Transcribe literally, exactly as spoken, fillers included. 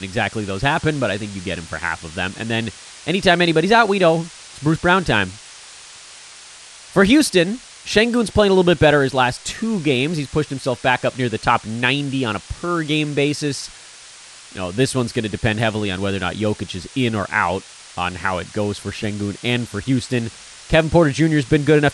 exactly those happen, but I think you get him for half of them. And then anytime anybody's out, we know it's Bruce Brown time. For Houston, Şengün's playing a little bit better his last two games. He's pushed himself back up near the top ninety on a per-game basis. You know, this one's going to depend heavily on whether or not Jokic is in or out on how it goes for Şengün and for Houston. Kevin Porter Junior has been good enough